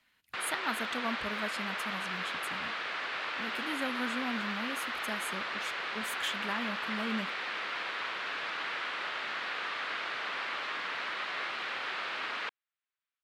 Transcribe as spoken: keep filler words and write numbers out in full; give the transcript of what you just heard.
Sama zaczęłam porywać się na coraz większe cele. Ale kiedy zauważyłam, że moje sukcesy usz- uskrzydlają kolejnych